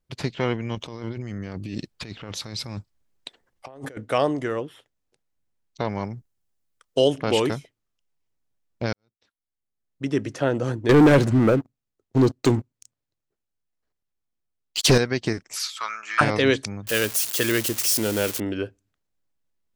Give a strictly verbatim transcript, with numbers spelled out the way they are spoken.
Tekrar bir not alabilir miyim ya? Bir tekrar saysana. Kanka Gone Girl, Tamam. Old Boy. Başka? Evet. Bir de bir tane daha ne önerdim ben? Unuttum. Kelebek etkisi sonuncuyu Ha, evet, yazmıştım ben. evet. Kelebek etkisini önerdim bir de.